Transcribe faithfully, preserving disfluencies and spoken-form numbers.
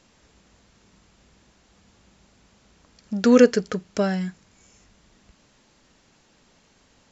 дура ты тупая